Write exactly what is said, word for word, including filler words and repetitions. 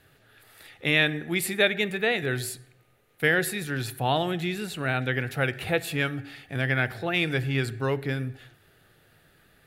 And we see that again today. There's Pharisees are just following Jesus around. They're going to try to catch him, and they're going to claim that he has broken